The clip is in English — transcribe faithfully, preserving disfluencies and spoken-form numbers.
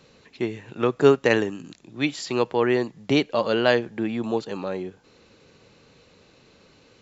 okay, local talent which Singaporean dead or alive do you most admire